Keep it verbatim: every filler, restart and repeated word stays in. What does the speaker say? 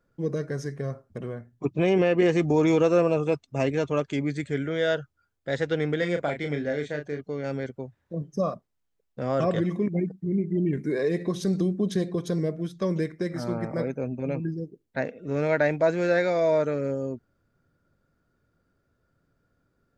तू बता कैसे क्या कर रहा है। कुछ नहीं, मैं भी ऐसी बोर ही हो रहा था। मैंने सोचा भाई के साथ थोड़ा केबीसी खेल लूं यार। पैसे तो नहीं मिलेंगे, पार्टी मिल जाएगी शायद तेरे को या मेरे को। अच्छा। और हाँ क्या। बिल्कुल भाई, क्यों नहीं क्यों नहीं। तो एक क्वेश्चन तू पूछ, एक क्वेश्चन मैं पूछता हूँ, देखते हैं किसको हाँ कितना वही तो, हम दोनों नॉलेज है। टाइ- दोनों का टाइम पास भी हो जाएगा और अ,